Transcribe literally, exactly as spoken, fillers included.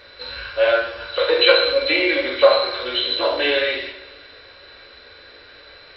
Um, so I'm interested in dealing with plastic pollution, not merely